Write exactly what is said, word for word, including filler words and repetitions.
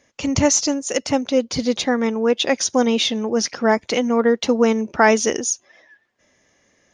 Contestants attempted to determine which explanation was correct in order to win prizes.